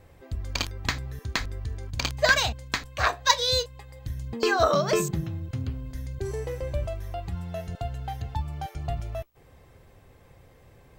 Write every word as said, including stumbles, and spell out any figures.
れ、カッパギ。よーし。